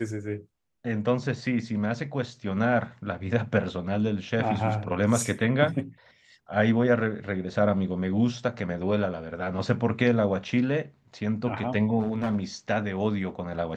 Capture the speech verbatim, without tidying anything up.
Sí, sí, sí. Entonces, sí, si me hace cuestionar la vida personal del chef y sus Ajá. problemas que tenga, ahí voy a re- regresar, amigo. Me gusta que me duela, la verdad. No sé por qué el aguachile, siento que Ajá. tengo una amistad de odio con el aguachile.